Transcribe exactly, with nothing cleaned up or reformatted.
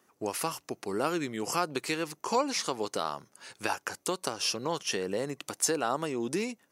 הוא הפך פופולרי במיוחד בקרב כל שכבות העם, והכתות השונות שאליהן התפצל העם היהודי